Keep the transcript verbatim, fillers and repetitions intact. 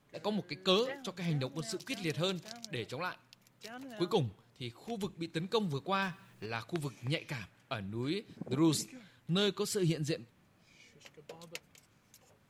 đã có một cái cớ cho cái hành động quân sự quyết liệt hơn để chống lại. Cuối cùng thì khu vực bị tấn công vừa qua là khu vực nhạy cảm ở núi Druze, nơi có sự hiện diện